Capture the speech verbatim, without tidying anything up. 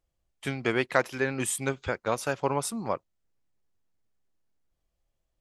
Tüm bebek katillerinin üstünde Fe- Galatasaray forması mı var?